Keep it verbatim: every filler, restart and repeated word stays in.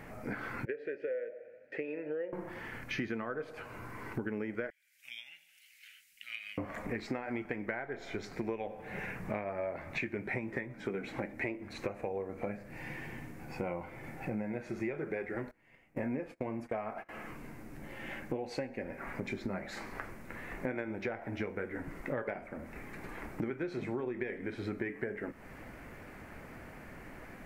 This is a teen room. She's an artist. We're going to leave that alone. It's not anything bad. It's just a little, uh, she's been painting, so there's like paint and stuff all over the place. So, and then this is the other bedroom. And this one's got a little sink in it, which is nice. And then the Jack and Jill bedroom, or bathroom. This is really big. This is a big bedroom.